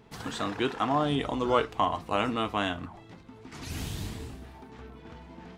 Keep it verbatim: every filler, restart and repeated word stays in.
Which sounds good. Am I on the right path? I don't know if I am.